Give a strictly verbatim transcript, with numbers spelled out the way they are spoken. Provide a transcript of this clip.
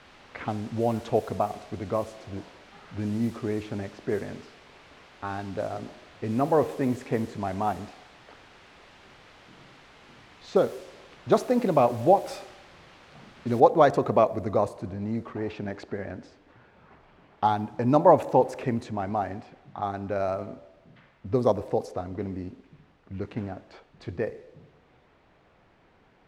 can one talk about with regards to the, the new creation experience? And um, a number of things came to my mind. So, just thinking about what, you know, what do I talk about with regards to the new creation experience? And a number of thoughts came to my mind, and uh, those are the thoughts that I'm going to be looking at today.